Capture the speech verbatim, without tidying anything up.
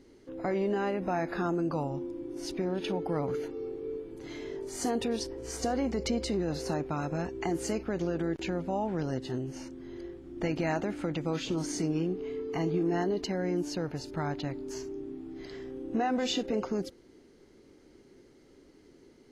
are united by a common goal, spiritual growth. Centers study the teachings of Sai Baba and sacred literature of all religions. They gather for devotional singing and humanitarian service projects. Membership includes